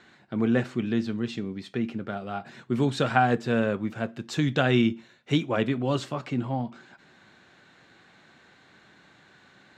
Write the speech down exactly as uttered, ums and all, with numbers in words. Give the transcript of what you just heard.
and we're left with Liz and Rishi. We'll be speaking about that. We've also had uh, we've had the two day heat wave. It was fucking hot.